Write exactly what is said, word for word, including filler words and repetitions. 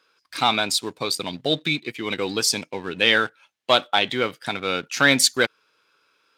comments were posted on Boltbeat if you want to go listen over there. But I do have kind of a transcript